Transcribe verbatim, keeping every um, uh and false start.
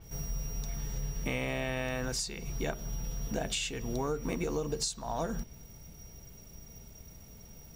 And let's see, yep, that should work. Maybe a little bit smaller.